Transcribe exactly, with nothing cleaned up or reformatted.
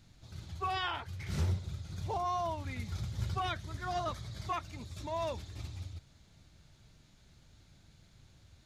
Fuck! Holy fuck! Look at all the fucking smoke!